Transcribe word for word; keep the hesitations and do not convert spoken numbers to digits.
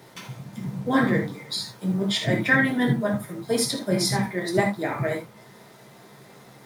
Wonder Years, in which a journeyman went from place to place after his lekyare.